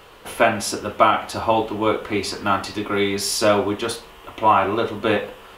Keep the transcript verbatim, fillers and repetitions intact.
fence at the back to hold the workpiece at ninety degrees, so we just applied a little bit